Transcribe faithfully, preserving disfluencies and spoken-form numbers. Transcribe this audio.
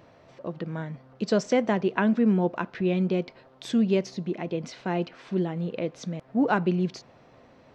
of the man. It was said that the angry mob apprehended two yet to be identified Fulani herdsmen who are believed